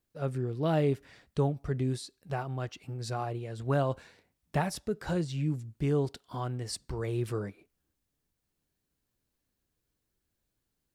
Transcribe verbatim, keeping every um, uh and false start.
of your life don't produce that much anxiety as well. That's because you've built on this bravery.